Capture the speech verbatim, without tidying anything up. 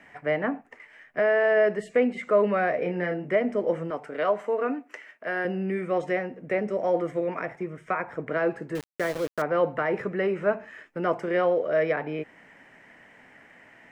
wennen. Uh, de speentjes komen in een dental of een naturel vorm. Uh, nu was dental al de vorm eigenlijk die we vaak gebruikten, dus die is daar wel bijgebleven. De naturel, uh, ja, die